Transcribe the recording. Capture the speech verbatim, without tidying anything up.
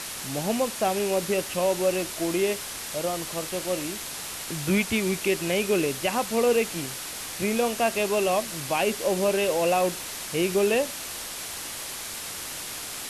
मोहम्मद सामी मध्य छह ओवर कोड़े रन खर्च कर दुईटी विकेट नहीं गले जहाँ फल कि श्रीलंका केवल बाईस ओवर ऑल आउट हो गले।